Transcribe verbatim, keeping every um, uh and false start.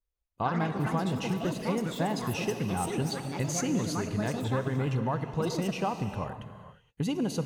Automatically find the cheapest and fastest shipping options and seamlessly connect with every major marketplace and shopping cart. There's even a